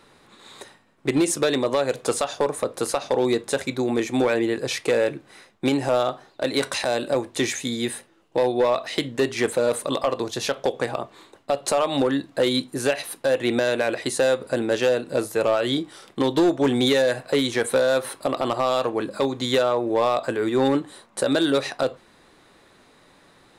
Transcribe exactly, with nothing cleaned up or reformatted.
بالنسبة لمظاهر التصحر، فالتصحر يتخذ مجموعة من الأشكال، منها الإقحال أو التجفيف وهو حدة جفاف الأرض وتشققها، الترمل أي زحف الرمال على حساب المجال الزراعي، نضوب المياه أي جفاف الأنهار والأودية والعيون، تملح